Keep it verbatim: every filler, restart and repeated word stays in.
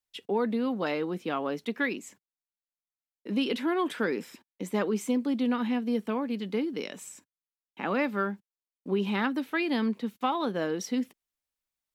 or do away with Yahweh's decrees. The eternal truth is that we simply do not have the authority to do this. However, we have the freedom to follow those who